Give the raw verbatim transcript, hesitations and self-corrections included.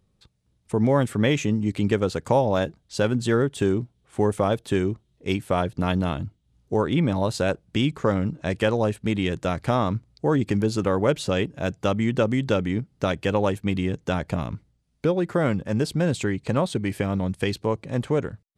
For more information, you can give us a call at seven zero two, four five two, eight five nine nine or email us at b crone at get a life media dot com, or you can visit our website at w w w dot get a life media dot com. Billy Crone and this ministry can also be found on Facebook and Twitter.